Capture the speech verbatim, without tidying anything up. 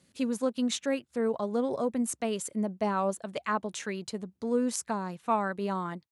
He was looking straight through a little open space in the boughs of the apple tree to the blue sky far beyond.